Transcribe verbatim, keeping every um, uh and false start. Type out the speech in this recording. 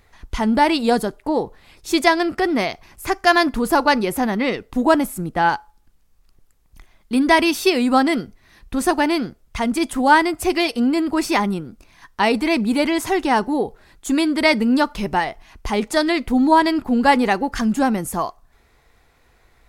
반발이 이어졌고 시장은 끝내 삭감한 도서관 예산안을 보관했습니다. 린다리 시의원은 도서관은 단지 좋아하는 책을 읽는 곳이 아닌 아이들의 미래를 설계하고 주민들의 능력 개발, 발전을 도모하는 공간이라고 강조하면서